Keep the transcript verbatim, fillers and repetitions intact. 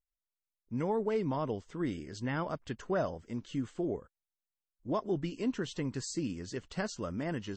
Norway Model three is now up to twelve in Q four. What will be interesting to see is if Tesla manages